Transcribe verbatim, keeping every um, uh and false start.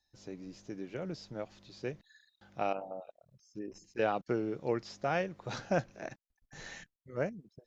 Ça existait déjà, le Smurf, tu sais. Ah, c'est c'est un peu old style, quoi. Ouais.